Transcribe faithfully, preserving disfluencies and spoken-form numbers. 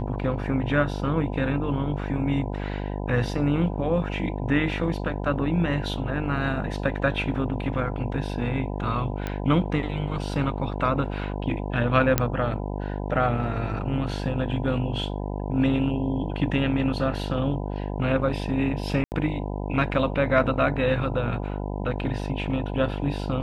porque é um filme de ação e, querendo ou não, um filme é, sem nenhum corte, deixa o espectador imerso, né, na expectativa do que vai acontecer e tal. Não tem uma cena cortada que é, vai levar para para uma cena, digamos, menos, que tenha menos ação, né? Vai ser sempre naquela pegada da guerra, da, daquele sentimento de aflição.